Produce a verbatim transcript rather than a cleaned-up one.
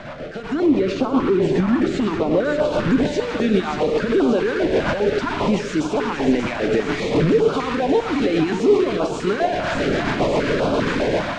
Kadın yaşam özgürlük sloganı bütün dünyada kadınların ortak hissesi haline geldi. Bu kavramın bile yazılmaması